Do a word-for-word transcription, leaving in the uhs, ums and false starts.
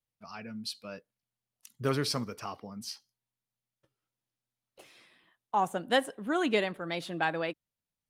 items, but those are some of the top ones. Awesome. That's really good information, by the way.